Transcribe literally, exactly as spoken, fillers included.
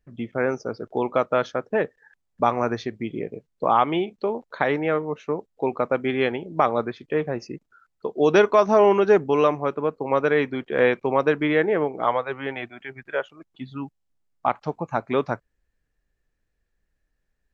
Difference আছে কলকাতার সাথে বাংলাদেশি বিরিয়ানি। তো আমি তো খাইনি অবশ্য কলকাতা বিরিয়ানি, বাংলাদেশিটাই খাইছি। তো ওদের কথা অনুযায়ী বললাম হয়তোবা তোমাদের এই দুইটা এ, তোমাদের বিরিয়ানি এবং আমাদের বিরিয়ানি এই দুইটার ভিতরে আসলে কিছু পার্থক্য থাকলেও থাকে।